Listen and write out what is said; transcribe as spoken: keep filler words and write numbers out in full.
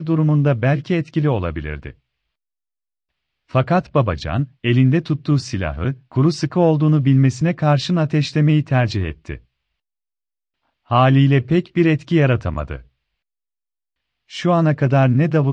durumunda belki etkili olabilirdi. Fakat Babacan, elinde tuttuğu silahı, kuru sıkı olduğunu bilmesine karşın ateşlemeyi tercih etti. Haliyle pek bir etki yaratamadı. Şu ana kadar ne davul